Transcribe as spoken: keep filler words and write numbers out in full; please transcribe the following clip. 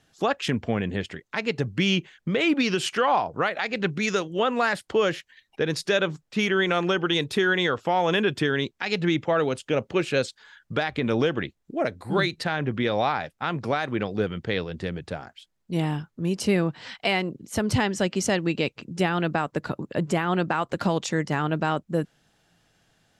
inflection point in history. I get to be maybe the straw, right? I get to be the one last push that instead of teetering on liberty and tyranny or falling into tyranny, I get to be part of what's going to push us back into liberty. What a great time to be alive. I'm glad we don't live in pale and timid times. Yeah, me too. And sometimes, like you said, we get down about the down about the culture, down about the